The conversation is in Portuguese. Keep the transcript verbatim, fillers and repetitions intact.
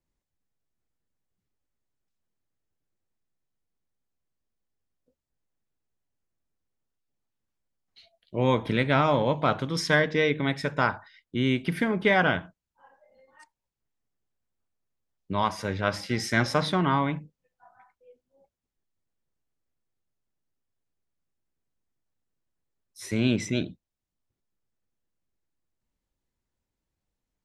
Oh, que legal. Opa, tudo certo. E aí, como é que você tá? E que filme que era? Nossa, já assisti, sensacional, hein? Sim, sim.